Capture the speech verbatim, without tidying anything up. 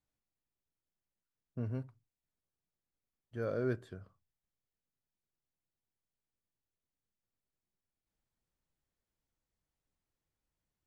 Hı hı. Ya evet ya.